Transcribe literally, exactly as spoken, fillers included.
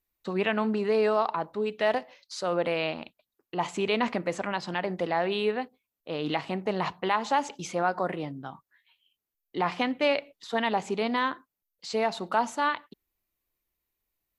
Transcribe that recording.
subieron un video a Twitter sobre las sirenas que empezaron a sonar en Tel Aviv eh, y la gente en las playas y se va corriendo. La gente suena la sirena, llega a su casa